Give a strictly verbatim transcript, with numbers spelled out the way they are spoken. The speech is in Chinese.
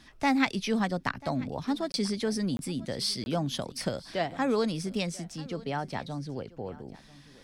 但他一句话就打动我，他说其实就是你自己的使用手册。对，他如果你是电视机，就不要假装是微波炉。